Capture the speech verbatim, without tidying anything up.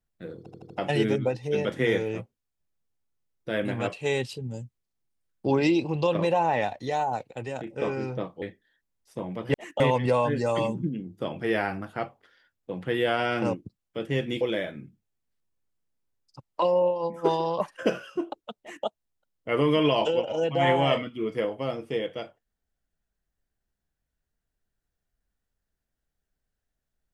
เออครับคืออันนี้เป็นประเทเป็นประเทศเลยศครับได้ไหมครับเป็นประเทศใช่ไหมอุ๊ยคุณต้นตอบไม่ได้อ่ะยากอันเนี้ยเออติ๊กตอกติ๊กตอกโอ้ยสองประเทศ ยอมยอมยอม สองพยางค์นะครับสองพยางค์ครับประเทศนิโคแลนด์ โอ้แต่ต้นก็หลอกเออเออได้ บอกไม่ว่ามันอยู่แถวฝรั่งเศสอะ